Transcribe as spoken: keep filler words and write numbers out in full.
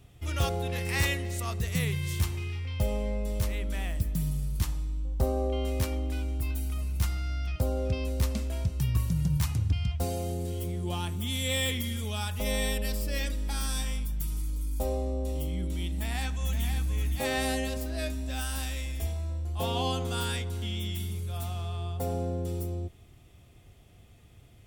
Even up to the ends of the age. Amen. You are here, you are there the same time. You mean heaven, heaven at the same time. Almighty God.